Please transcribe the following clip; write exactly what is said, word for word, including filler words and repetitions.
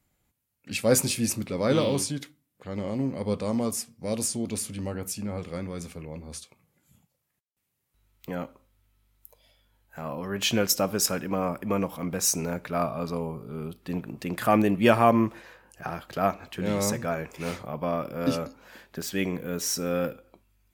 Ich weiß nicht, wie es mittlerweile mhm. aussieht, keine Ahnung, aber damals war das so, dass du die Magazine halt reihenweise verloren hast. Ja. Ja, Original Stuff ist halt immer, immer noch am besten, ne? Klar, also äh, den, den Kram, den wir haben, ja klar, natürlich ja. ist der geil, ne? Aber äh, ich, deswegen ist, äh,